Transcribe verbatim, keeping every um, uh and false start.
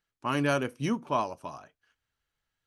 Find out if you qualify.